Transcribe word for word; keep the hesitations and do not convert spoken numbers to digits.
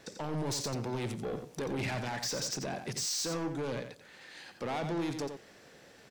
It's almost unbelievable that we have access to that. It's so good. But I believe the